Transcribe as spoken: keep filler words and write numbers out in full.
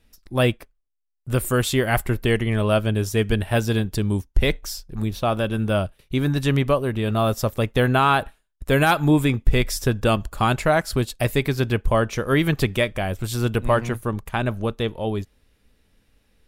like the first year after thirteen and eleven is they've been hesitant to move picks, and we saw that in the even the Jimmy Butler deal and all that stuff. Like they're not they're not moving picks to dump contracts, which I think is a departure, or even to get guys, which is a departure mm-hmm. from kind of what they've always.